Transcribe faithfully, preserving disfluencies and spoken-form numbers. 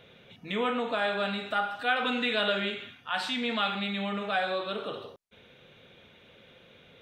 निवडणूक आयोगाने तात्काळ बंदी घालावी अशी मी मागणी निवडणूक आयोगाकडे करतो.